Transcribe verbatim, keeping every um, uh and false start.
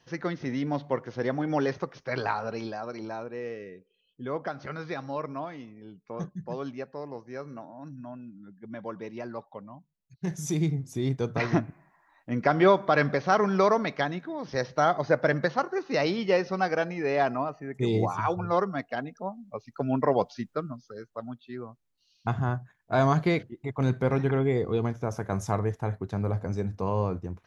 sí coincidimos porque sería muy molesto que esté ladre y ladre y ladre. Y luego canciones de amor, ¿no? Y todo, todo el día, todos los días, no, no, me volvería loco, ¿no? Sí, sí, totalmente. En cambio, para empezar, un loro mecánico, o sea, está, o sea, para empezar desde ahí ya es una gran idea, ¿no? Así de que, sí, wow, sí, un loro mecánico, así como un robotcito, no sé, está muy chido. Ajá. Además que, que con el perro yo creo que obviamente te vas a cansar de estar escuchando las canciones todo el tiempo.